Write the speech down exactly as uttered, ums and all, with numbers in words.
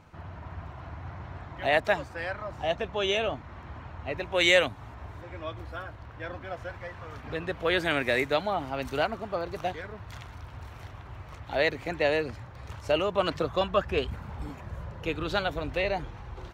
Allá está. Los cerros. Allá está el pollero. Ahí está el pollero. Dice que no va a cruzar. Ya rompió la cerca ahí. Para... Vende pollos en el mercadito. Vamos a aventurarnos, compa, a ver qué tal. Hierro. A ver, gente, a ver. Saludos para nuestros compas que, que cruzan la frontera.